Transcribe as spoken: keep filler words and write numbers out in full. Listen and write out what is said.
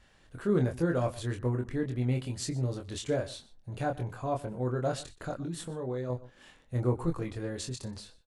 The crew in the third officer's boat appeared to be making signals of distress, and Captain Coffin ordered us to cut loose from our whale and go quickly to their assistance.